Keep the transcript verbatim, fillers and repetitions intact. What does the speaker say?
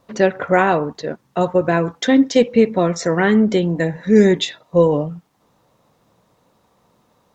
little crowd of about twenty people surrounding the huge hall.